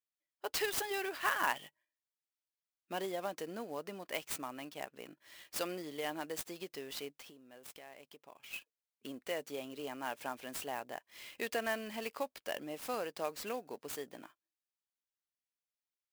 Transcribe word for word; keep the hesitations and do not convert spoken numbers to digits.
Vad tusan gör du här? Maria var inte nådig mot exmannen Kevin, som nyligen hade stigit ur sitt himmelska ekipage. Inte ett gäng renar framför en släde, utan en helikopter med företagslogo på sidorna.